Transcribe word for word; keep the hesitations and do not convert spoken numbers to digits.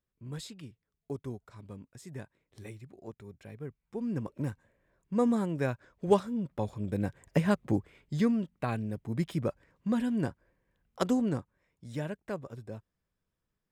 ꯃꯁꯤꯒꯤ ꯑꯣꯇꯣ ꯈꯥꯝꯕꯝ ꯑꯁꯤꯗ ꯂꯩꯔꯤꯕ ꯑꯣꯇꯣ ꯗ꯭ꯔꯥꯏꯚꯔ ꯄꯨꯝꯅꯃꯛꯅ ꯃꯃꯥꯡꯗ ꯋꯥꯍꯪ-ꯄꯥꯎꯍꯪꯗꯅ ꯑꯩꯍꯥꯛꯄꯨ ꯌꯨꯝ ꯇꯥꯟꯅ ꯄꯨꯕꯤꯈꯤꯕ ꯃꯔꯝꯅ ꯑꯗꯣꯝꯅ ꯌꯥꯔꯛꯇꯕ ꯑꯗꯨꯗ